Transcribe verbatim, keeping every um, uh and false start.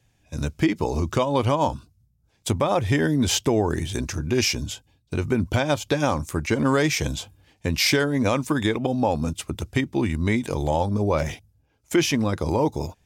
and the people who call it home. It's about hearing the stories and traditions that have been passed down for generations and sharing unforgettable moments with the people you meet along the way. Fishing like a local